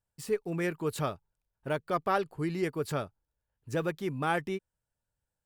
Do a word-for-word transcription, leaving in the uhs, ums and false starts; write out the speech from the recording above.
सय उमेरको छ र कपाल खुइलिएको छ, जबकि मार्टी